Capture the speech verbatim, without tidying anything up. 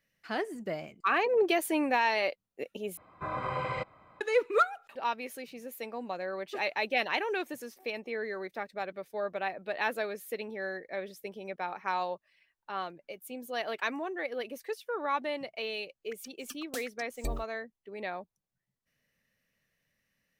husband? I'm guessing that he's... They moved. Obviously, she's a single mother, which I again I don't know if this is fan theory or we've talked about it before, but I but as I was sitting here, I was just thinking about how um it seems like like I'm wondering like is Christopher Robin a is he is he raised by a single mother? Do we know?